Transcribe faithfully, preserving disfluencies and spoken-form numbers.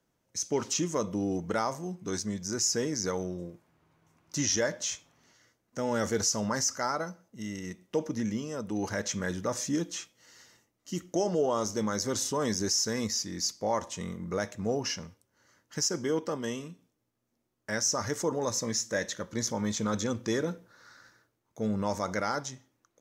esportiva do Bravo dois mil e dezesseis, é o T-Jet. Então é a versão mais cara e topo de linha do hatch médio da Fiat, que, como as demais versões, Essence, Sporting, Black Motion, recebeu também essa reformulação estética, principalmente na dianteira, com nova grade,